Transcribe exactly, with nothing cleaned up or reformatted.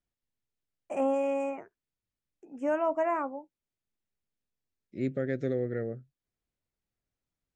Eh, yo lo grabo ¿Y para qué te lo voy a grabar?